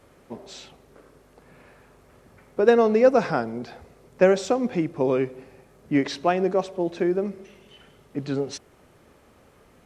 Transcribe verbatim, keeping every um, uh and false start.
But then on the other hand, there are some people who you explain the gospel to them, it doesn't